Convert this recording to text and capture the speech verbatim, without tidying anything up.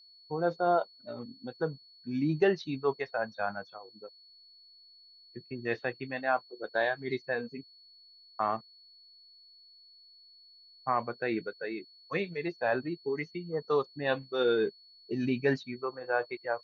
थोड़ा सा अ, मतलब लीगल चीजों के साथ जाना चाहूंगा, क्योंकि जैसा कि मैंने आपको बताया मेरी सैलरी। हाँ। हाँ बताइए बताइए। वही मेरी सैलरी थोड़ी सी है, तो उसमें अब इलीगल चीजों में जाके क्या